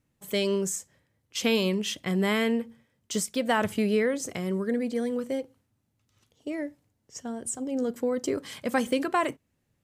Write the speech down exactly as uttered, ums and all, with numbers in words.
things change, and then just give that a few years and we're going to be dealing with it here. So that's something to look forward to. If I think about it